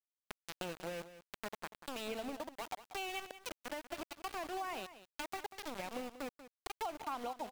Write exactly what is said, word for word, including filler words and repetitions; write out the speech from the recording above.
เว้ยปีแล้วมึงก็บอกว่าปีนึงเลยจะมาด้วยแล้วก็อย่างเงี้ยมึงคือโดนความลบของ